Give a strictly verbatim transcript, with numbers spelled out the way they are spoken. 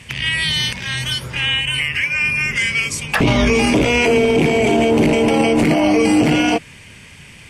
La vida, la vida es un